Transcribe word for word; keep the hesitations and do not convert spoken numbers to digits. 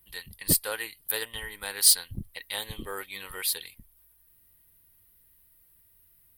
London and studied veterinary medicine at Edinburgh University.